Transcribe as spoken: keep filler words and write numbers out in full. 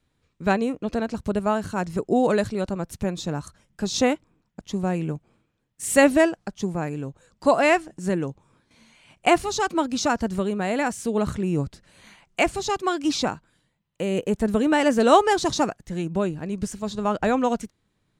ואני נותנת לך פה דבר אחד, והוא הולך להיות המצפן שלך. קשה? התשובה היא לא. סבל? התשובה היא לא. כואב? זה לא. איפה שאת מרגישה את הדברים האלה, אסור לך להיות. איפה שאת מרגישה את הדברים האלה, זה לא אומר שעכשיו, תראי, בואי, אני בסופו של דבר, היום לא רציתי